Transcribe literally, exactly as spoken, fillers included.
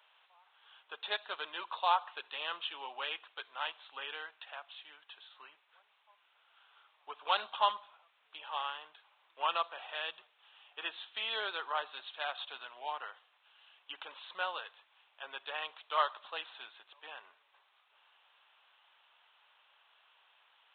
The tick of a new clock that damns you awake, but nights later taps you to sleep. With one pump behind, one up ahead, it is fear that rises faster than water. You can smell it and the dank, dark places it's been.